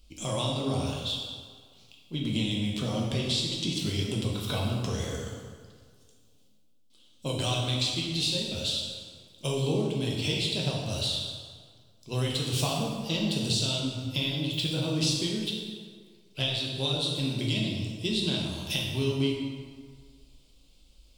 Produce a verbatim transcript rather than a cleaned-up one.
are on the rise. We begin aiming prayer on page sixty-three of the Book of Common Prayer. O God, make speed to save us. O Lord, make haste to help us. Glory to the Father, and to the Son, and to the Holy Spirit, as it was in the beginning, is now, and will be